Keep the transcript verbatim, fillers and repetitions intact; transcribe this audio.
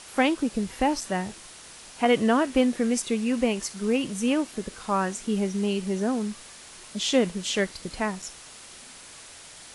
frankly confess that, had it not been for Mister Ewbank's great zeal for the cause he has made his own, I should have shirked the task.